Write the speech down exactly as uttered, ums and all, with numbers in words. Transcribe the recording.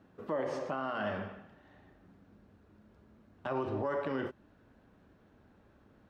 The first time I was working with